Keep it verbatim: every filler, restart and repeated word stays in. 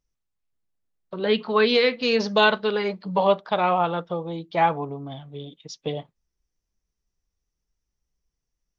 तो लाइक वही है कि इस बार तो लाइक बहुत खराब हालत हो गई, क्या बोलूं मैं अभी इस पे।